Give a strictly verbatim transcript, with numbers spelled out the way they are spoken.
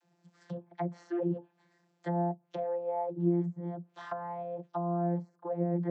X three. The area is pi r squared.